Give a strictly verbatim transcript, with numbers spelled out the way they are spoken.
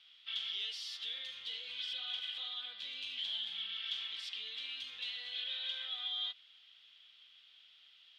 Yesterdays are far behind. It's getting better.